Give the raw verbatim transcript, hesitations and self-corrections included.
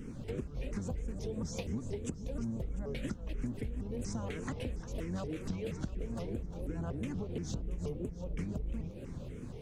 Cause I feel my soul that you can feel inside. I can't stand out with tears. That I never wish I was